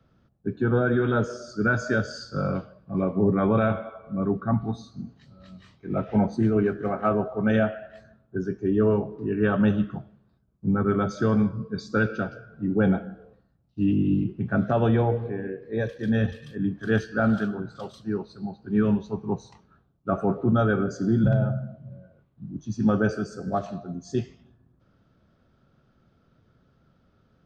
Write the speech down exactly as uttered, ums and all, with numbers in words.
Le quiero dar yo las gracias uh, a la gobernadora Maru Campos, uh, que la he conocido y he trabajado con ella desde que yo llegué a México. Una relación estrecha y buena. Y encantado yo que ella tiene el interés grande en los Estados Unidos. Hemos tenido nosotros la fortuna de recibirla uh, muchísimas veces en Washington, D C